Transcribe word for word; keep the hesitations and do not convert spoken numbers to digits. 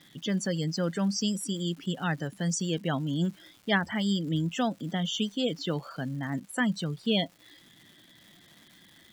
政策研究中心 C E P R 的分析也表明，亚太裔民众一旦失业就很难再就业。